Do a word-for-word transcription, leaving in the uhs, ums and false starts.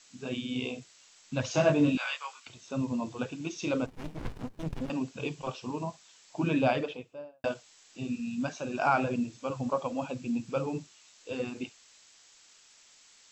زي نفسنا بين اللعيبه وبين كريستيانو رونالدو. لكن ميسي لما كان وتلاقيه في برشلونه كل اللعيبه شايفاه المثل الاعلى بالنسبه لهم، رقم واحد بالنسبه لهم. آه،